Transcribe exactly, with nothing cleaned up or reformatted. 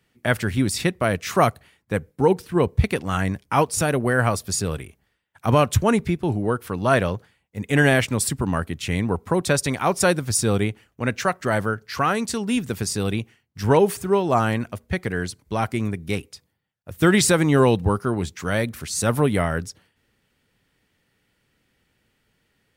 after he was hit by a truck that broke through a picket line outside a warehouse facility. About twenty people who work for Lidl, an international supermarket chain, were protesting outside the facility when a truck driver trying to leave the facility drove through a line of picketers blocking the gate. A thirty-seven-year-old worker was dragged for several yards.